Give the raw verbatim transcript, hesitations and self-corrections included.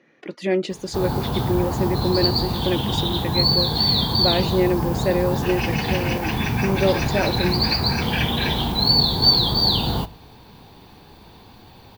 protože oni často jsou jako vtipní vlastně ty kombinace, že to nepůsobí tak jako vážně nebo seriózně, tak uh, mluvil třeba o tom